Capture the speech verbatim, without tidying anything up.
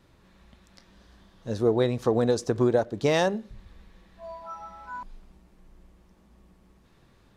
As we're waiting for Windows to boot up again.